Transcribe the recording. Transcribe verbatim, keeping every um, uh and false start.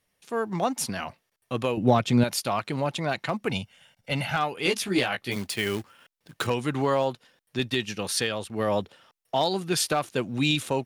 for months now about watching that stock and watching that company and how it's reacting to the COVID world, the digital sales world, all of the stuff that we focus